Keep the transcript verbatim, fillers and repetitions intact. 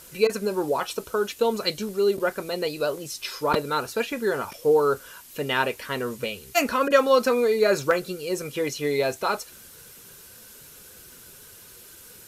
If you guys have never watched the Purge films, I do really recommend that you at least try them out, especially if you're in a horror fanatic kind of vein. And comment down below, tell me what your guys' ranking is. I'm curious to hear your guys' thoughts.